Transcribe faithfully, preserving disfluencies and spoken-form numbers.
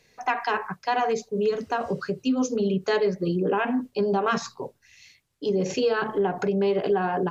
ataca a cara descubierta objetivos militares de Irán en Damasco. Y decía la, primera, la, la